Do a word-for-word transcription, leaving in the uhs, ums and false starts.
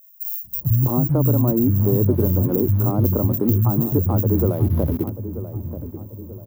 ഭാഷാപരമായി വേദഗ്രന്ഥങ്ങളെ കാലക്രമത്തിൽ അഞ്ച് അടരുകളായി തരംതിരിച്ചു.